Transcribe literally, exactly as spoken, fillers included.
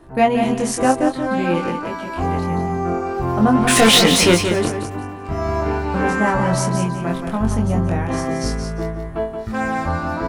Granny had discovered and really educated him. Among professions he had first and was now one of Sydney's most promising young barristers.